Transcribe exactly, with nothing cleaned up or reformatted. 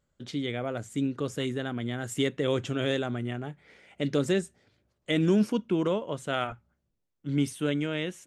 noche y llegaba a las cinco, seis de la mañana, siete, ocho, nueve de la mañana. Entonces, en un futuro, o sea, mi sueño es